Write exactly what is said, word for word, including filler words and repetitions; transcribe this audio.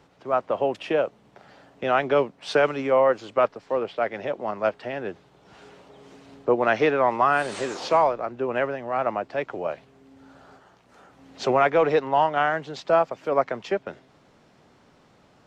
throughout the whole chip. You know, I can go seventy yards is about the furthest I can hit one left-handed. But when I hit it on line and hit it solid, I'm doing everything right on my takeaway. So when I go to hitting long irons and stuff, I feel like I'm chipping.